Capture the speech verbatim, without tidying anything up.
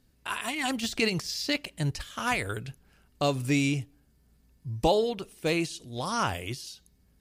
I, I'm just getting sick and tired of the bold-faced lies